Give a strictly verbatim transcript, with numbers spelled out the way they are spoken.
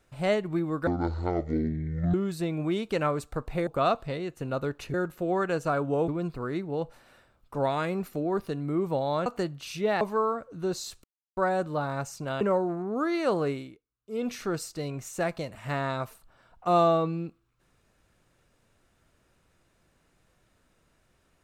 Head, we were going to have a losing week, and I was prepared up. Hey, it's another two forward as I woke two and three. We'll grind forth and move on. The Jets cover the spread last night in a really interesting second half. Um,